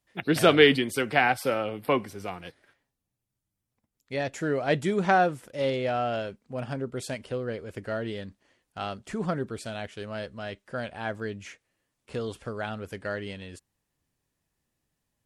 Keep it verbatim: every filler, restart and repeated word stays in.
for some agents, so Cass uh, focuses on it. Yeah, true. I do have a uh, one hundred percent kill rate with a Guardian. Um, two hundred percent actually. My my current average kills per round with a Guardian is